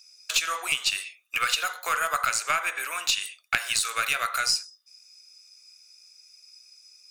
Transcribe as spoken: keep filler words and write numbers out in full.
Kiro bwingi nibakira kukorera abakazi baabo ebirungi ah'izooba ry'abakazi.